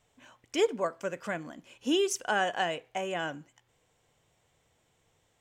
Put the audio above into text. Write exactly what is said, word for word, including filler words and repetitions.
did work for the Kremlin. He's uh, a, a um,